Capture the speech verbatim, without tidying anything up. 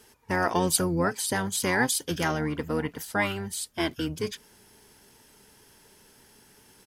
There are also works downstairs, a gallery devoted to frames, and a digital